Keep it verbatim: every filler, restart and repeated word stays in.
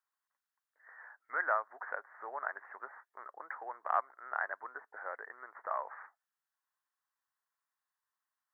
Müller wuchs als Sohn eines Juristen und hohen Beamten einer Bundesbehörde in Münster auf.